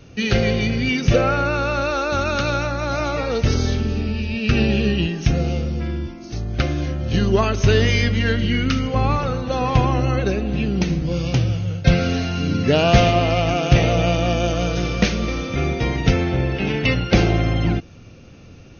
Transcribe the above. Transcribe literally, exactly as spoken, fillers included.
Jesus, Jesus, you are Savior, you are Lord, and you are God.